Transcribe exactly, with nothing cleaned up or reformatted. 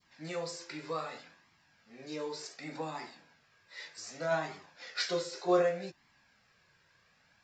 Не успеваю, не успеваю. Знаю, что скоро миг.